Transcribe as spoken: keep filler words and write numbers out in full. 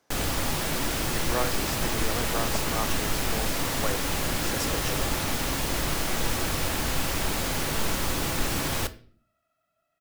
It rises through the yellow grass marshes north of Wake, Saskatchewan.